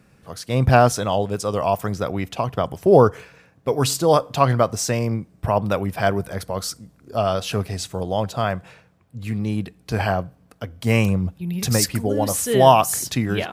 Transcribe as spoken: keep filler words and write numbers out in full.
Xbox Game Pass and all of its other offerings that we've talked about before. But we're still talking about the same problem that we've had with Xbox uh, Showcase for a long time. You need to have a game you need to make exclusives. people want to flock to your yeah.